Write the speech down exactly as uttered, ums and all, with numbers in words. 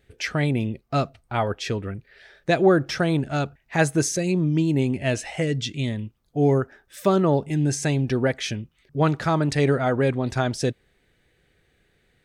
training up our children. That word train up has the same meaning as hedge in or funnel in the same direction. One commentator I read one time said,